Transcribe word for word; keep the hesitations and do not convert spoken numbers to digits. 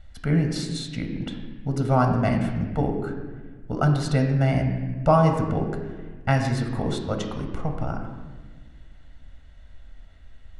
experienced student will divine the man from the book, will understand the man by the book, as is of course logically proper.